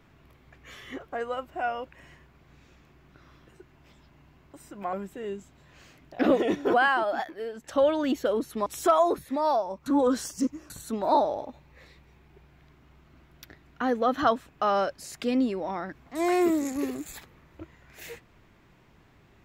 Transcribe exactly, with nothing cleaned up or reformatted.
I love how small this is. Oh, wow, that is totally so small. So small. So small. I love how uh, skinny you are.